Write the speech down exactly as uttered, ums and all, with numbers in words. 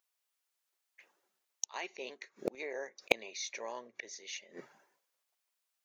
I think we're in a strong position.